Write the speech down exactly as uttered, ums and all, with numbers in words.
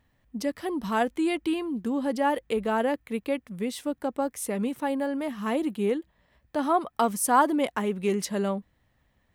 जखन भारतीय टीम दू हजार एगारह क्रिकेट विश्व कपक सेमीफाइनलमे हारि गेल तऽ हम अवसादमे आबि गेल छलहुँ।